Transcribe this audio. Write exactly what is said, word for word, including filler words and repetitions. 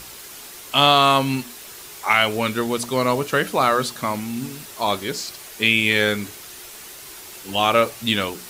Um, I wonder what's going on with Trey Flowers come August, and a lot of, you know,